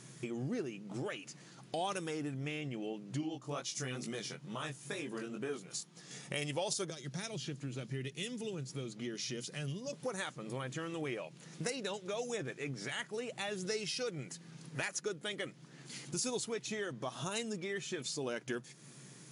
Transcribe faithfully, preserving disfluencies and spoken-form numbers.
a really great automated manual dual clutch transmission, my favorite in the business. And you've also got your paddle shifters up here to influence those gear shifts, and look what happens when I turn the wheel. They don't go with it, exactly as they shouldn't. That's good thinking. This little switch here behind the gear shift selector